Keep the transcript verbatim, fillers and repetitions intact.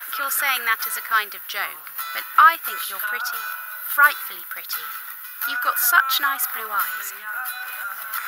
You're saying that as a kind of joke, but I think you're pretty. Frightfully pretty. You've got such nice blue eyes.